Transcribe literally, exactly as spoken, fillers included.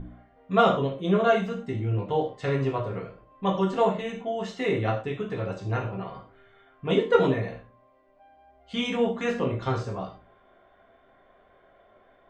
まあこのイノライズっていうのとチャレンジバトル、まあこちらを並行してやっていくって形になるかな。まあ言ってもね、ヒーロークエストに関しては